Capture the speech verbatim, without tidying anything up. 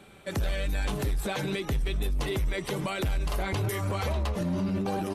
Turn and twist and me give it the stick, make you balance and grip on.